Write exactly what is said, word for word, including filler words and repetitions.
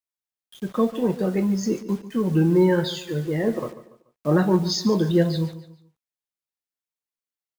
Ce canton est organisé autour de Méhain-sur-Yèvre dans l'arrondissement de Vierzon.